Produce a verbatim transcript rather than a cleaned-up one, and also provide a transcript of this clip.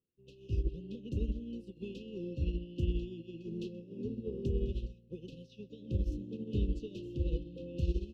Without you by my side, just